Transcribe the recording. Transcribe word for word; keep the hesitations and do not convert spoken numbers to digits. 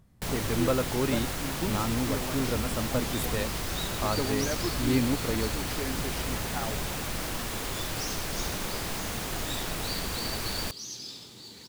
ಬೆಂಬಲ ಕೋರಿ ನಾನು ವಕೀಲರನ್ನು ಸಂಪರ್ಕಿಸಿದೆ, ಆದರೆ ಏನೂ ಪ್ರಯೋಜನ.